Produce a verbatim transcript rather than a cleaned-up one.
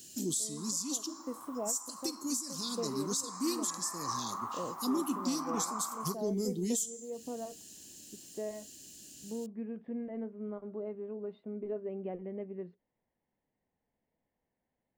O sim existe. Tem coisa errada ali. Nós sabemos que está errado. Há muito tempo nós estamos reclamando isso. İşte bu gürültünün en azından bu evlere ulaşımı biraz engellenebilir.